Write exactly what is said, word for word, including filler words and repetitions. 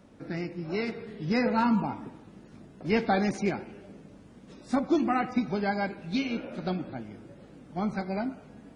कहते हैं कि ये ये रामबाण, ये पैलेसिया, सब कुछ बड़ा ठीक हो जाएगा, ये एक कदम उठा लिया। कौन सा कदम?